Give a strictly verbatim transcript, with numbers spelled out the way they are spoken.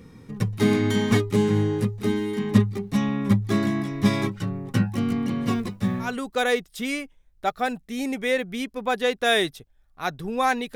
चालू करैत छी तखन तीन बेर बीप बजैत अछि आ धुआँ निकलैत अछि।